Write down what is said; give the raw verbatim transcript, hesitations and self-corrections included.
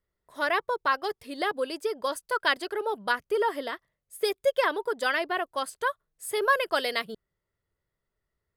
ଖରାପ ପାଗ ଥିଲା ବୋଲି ଯେ ଗସ୍ତ କାର୍ଯ୍ୟକ୍ରମ ବାତିଲ ହେଲା, ସେତିକି ଆମକୁ ଜଣାଇବାର କଷ୍ଟ ସେମାନେ କଲେ ନାହିଁ।